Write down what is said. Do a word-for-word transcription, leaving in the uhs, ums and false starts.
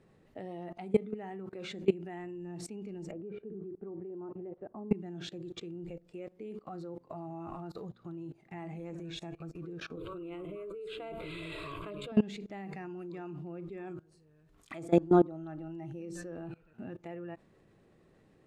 Egyedülállók esetében szintén az egészségügyi probléma, illetve amiben a segítségünket kérték, azok a, az otthoni elhelyezések, az idős otthoni elhelyezések. Hát sajnos itt el kell mondjam, hogy ez egy nagyon-nagyon nehéz terület.